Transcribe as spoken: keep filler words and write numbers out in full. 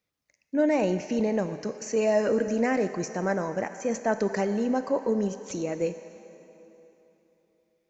Non è infine noto se a ordinare questa manovra sia stato Callimaco o Milziade.